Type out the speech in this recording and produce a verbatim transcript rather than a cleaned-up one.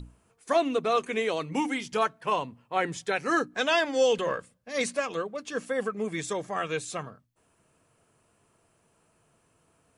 From the balcony on movies dot com, I'm Statler. And I'm Waldorf. Hey, Statler, what's your favorite movie so far this summer?